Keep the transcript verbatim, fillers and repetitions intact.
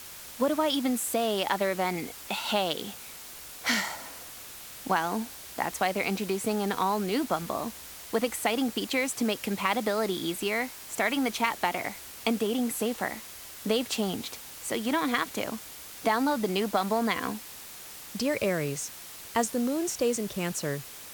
What do I even say other than, hey? Well, that's why they're introducing an all-new Bumble, with exciting features to make compatibility easier, starting the chat better, and dating safer. They've changed, so you don't have to. Download the new Bumble now. Dear Aries, as the moon stays in Cancer,